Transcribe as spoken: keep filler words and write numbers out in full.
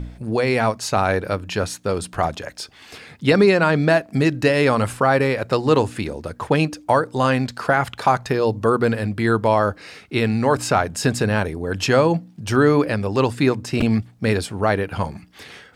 way outside of just those projects. Yemi and I met midday on a Friday at the Littlefield, a quaint art-lined craft cocktail, bourbon, and beer bar in Northside, Cincinnati, where Joe, Drew, and the Littlefield team made us right at home.